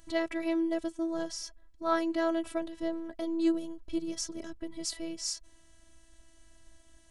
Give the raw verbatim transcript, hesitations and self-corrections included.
after him nevertheless, lying down in front of him and mewing piteously up in his face.